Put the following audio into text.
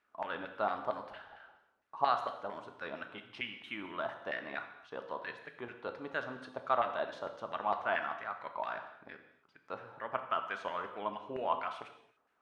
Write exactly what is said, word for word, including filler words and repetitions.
oli nyt antanut haastattelun sitten jonnekin G Q-lehteen ja sieltä oltiin sitten kysytty, että miten sä nyt sitten karanteenissa, että sä varmaan treenaat ihan koko ajan. Niin sitten Robert Pattinson oli kuulemma huokassut